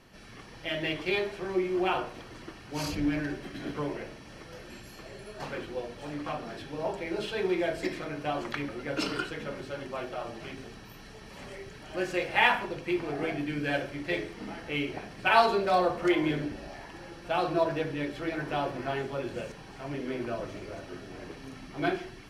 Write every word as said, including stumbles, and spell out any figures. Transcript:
And they can't throw you out once you enter the program. I said, well, what are you talking about? I said, well, okay, let's say we got six hundred thousand people. We got six hundred seventy-five thousand people. Let's say half of the people are going to do that. If you take a one thousand dollar premium, one thousand dollar dividend, three hundred thousand times, what is that? How many million dollars is that? How much?